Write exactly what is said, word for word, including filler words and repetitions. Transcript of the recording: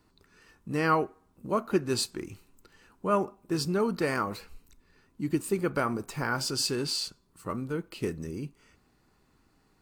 Now, what could this be? Well, there's no doubt you could think about metastasis from the kidney